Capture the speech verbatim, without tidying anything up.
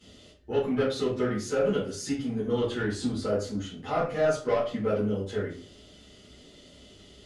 Welcome to episode thirty-seven of the Seeking the Military Suicide Solution podcast, brought to you by the military.